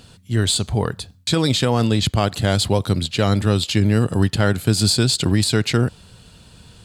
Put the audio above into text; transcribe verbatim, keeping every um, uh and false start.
your support. Chilling Show Unleashed podcast welcomes John Droz Junior, a retired physicist, a researcher,